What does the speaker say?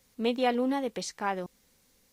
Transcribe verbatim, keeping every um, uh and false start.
Media luna de pescado.